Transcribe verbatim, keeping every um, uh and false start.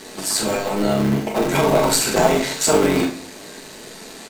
So on um, on Profiles today, somebody